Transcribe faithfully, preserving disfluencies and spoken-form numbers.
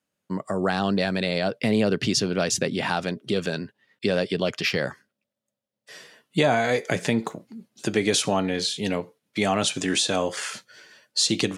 around M and A, any other piece of advice that you haven't given, yeah, that you'd like to share? Yeah, I, I think the biggest one is, you know, be honest with yourself, seek advice